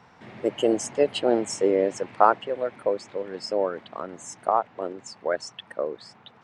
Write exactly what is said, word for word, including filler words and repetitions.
The constituency is a popular coastal resort on Scotland's west coast.